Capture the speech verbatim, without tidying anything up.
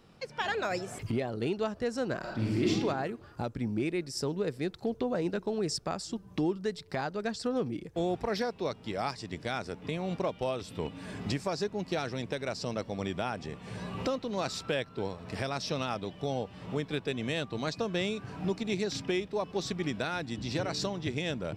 Para nós. E além do artesanato e vestuário, a primeira edição do evento contou ainda com um espaço todo dedicado à gastronomia. O projeto aqui, Arte de Casa, tem um propósito de fazer com que haja uma integração da comunidade, tanto no aspecto relacionado com o entretenimento, mas também no que diz respeito à possibilidade de geração de renda.